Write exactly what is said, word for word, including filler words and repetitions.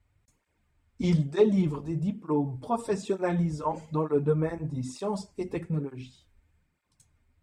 Il délivre des diplômes professionnalisants dans le domaine des sciences et technologies.